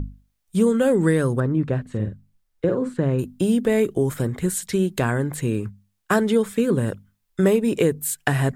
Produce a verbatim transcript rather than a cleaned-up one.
You'll know real when you get it. It'll say eBay Authenticity Guarantee. And you'll feel it. Maybe it's a head